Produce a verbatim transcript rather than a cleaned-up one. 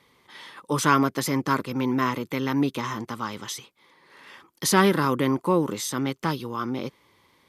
osaamatta sen tarkemmin määritellä, mikä häntä vaivasi. Sairauden kourissa me tajuamme,